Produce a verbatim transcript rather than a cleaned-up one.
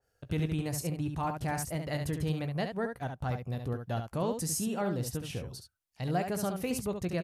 Pilipinas Indie Podcast and Entertainment Network at pipe network dot co to see our list of shows. And like us on Facebook to get